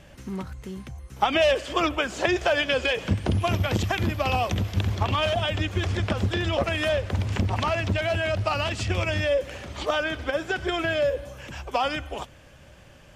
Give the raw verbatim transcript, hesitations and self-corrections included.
मख्ती, हमें इस मुल्क में सही तरीके से मुल्क का शहरी बढ़ाओ। हमारे आई डी पी की तस्दील हो रही है, हमारी जगह जगह तलाशी हो रही है, हमारी बेइज्जती हो रही है, हमारी